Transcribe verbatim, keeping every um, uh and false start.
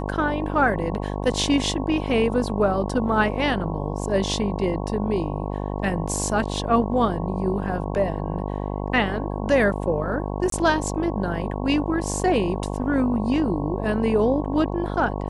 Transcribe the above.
kind-hearted that she should behave as well to my animals as she did to me, and such a one you have been. And, therefore, this last midnight we were saved through you, and the old wooden hut